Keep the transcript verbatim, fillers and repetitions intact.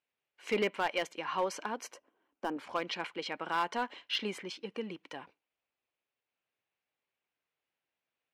Philipp war erst ihr Hausarzt, dann freundschaftlicher Berater, schließlich ihr Geliebter.